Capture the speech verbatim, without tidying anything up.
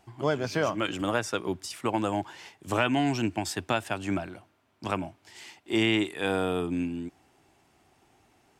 Oui, bien sûr. Je, je m'adresse au petit Florent d'avant. Vraiment, je ne pensais pas faire du mal. Vraiment. Et... Euh,